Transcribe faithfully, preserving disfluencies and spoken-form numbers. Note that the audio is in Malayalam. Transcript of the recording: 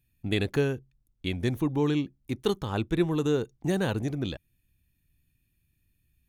നിനക്ക് ഇന്ത്യൻ ഫുട്ബോളിൽ ഇത്ര താല്പര്യമുള്ളത് ഞാൻ അറിഞ്ഞിരുന്നില്ല.